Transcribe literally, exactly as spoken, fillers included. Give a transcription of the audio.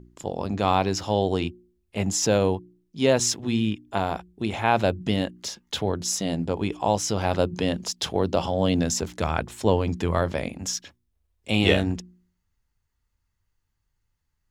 and God is holy. And so, yes, we uh, we have a bent towards sin, but we also have a bent toward the holiness of God flowing through our veins. And